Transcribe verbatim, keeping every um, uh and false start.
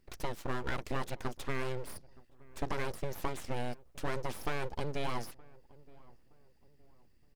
still from archaeological times to the nineteenth century to understand India's